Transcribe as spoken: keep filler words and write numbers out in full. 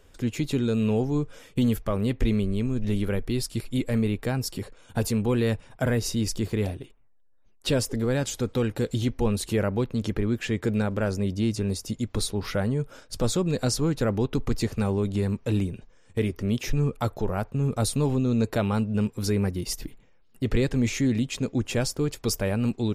исключительно новую и не вполне применимую для европейских и американских, а тем более российских реалий. Часто говорят, что только японские работники, привыкшие к однообразной деятельности и послушанию, способны освоить работу по технологиям Lean, ритмичную, аккуратную, основанную на командном взаимодействии, и при этом еще и лично участвовать в постоянном улучшении